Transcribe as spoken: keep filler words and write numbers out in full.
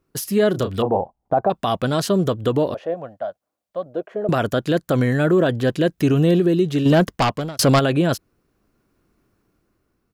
अगस्तियार धबधबो, ताका पापनासम धबधबो अशेंय म्हण्टात, तो दक्षिण भारतांतल्या तमिळनाडू राज्यांतल्या तिरुनेलवेली जिल्ह्यांत पापनासमालागीं आसा.